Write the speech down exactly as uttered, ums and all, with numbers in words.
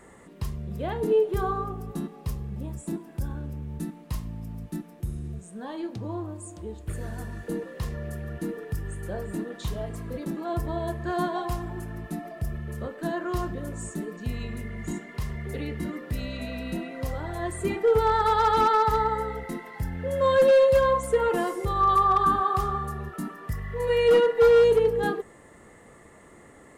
Я ее не слыхал, знаю голос певца, стал звучать хрипловато, покоробился диск, притупилась игла, но ее все равно мы любили как